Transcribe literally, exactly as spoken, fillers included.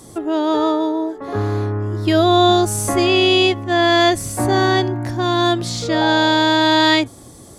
you'll see the sun come shine.